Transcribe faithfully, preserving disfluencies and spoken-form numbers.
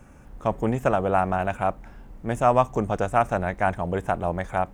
ขอบคุณที่สละเวลามานะครับไม่ทราบว่าคุณพอจะทราบสถานการณ์ของบริษัทเราไหมครับ